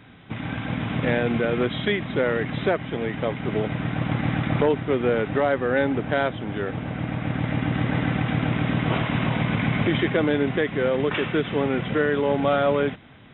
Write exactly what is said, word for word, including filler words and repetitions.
And uh, the seats are exceptionally comfortable, both for the driver and the passenger. You should come in and take a look at this one. It's very low mileage.